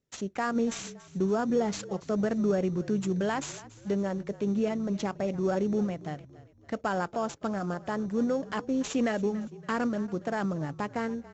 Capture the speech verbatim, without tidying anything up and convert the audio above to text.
Si Kamis, dua belas Oktober dua ribu tujuh belas, dengan ketinggian mencapai dua ribu meter. Kepala Pos Pengamatan Gunung Api Sinabung, Armen Putra mengatakan,